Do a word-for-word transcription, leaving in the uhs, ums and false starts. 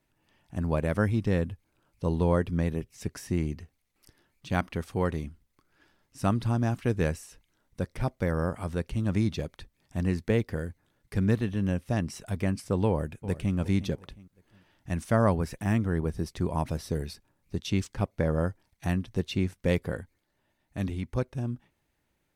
And whatever he did, the Lord made it succeed. Chapter forty. Sometime after this, the cupbearer of the king of Egypt and his baker committed an offense against the Lord, the king of Egypt. And Pharaoh was angry with his two officers, the chief cupbearer and the chief baker, and he put them